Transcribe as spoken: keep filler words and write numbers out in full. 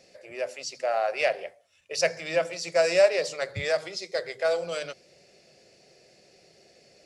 actividad física diaria. Esa actividad física diaria es una actividad física que cada uno de nosotros